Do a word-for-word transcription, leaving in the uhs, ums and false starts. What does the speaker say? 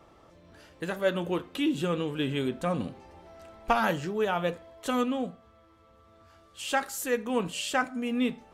Et ça fait nous qui j'en nous voulons gérer temps nous. Pas jouer avec temps nous. Chaque seconde, chaque minute,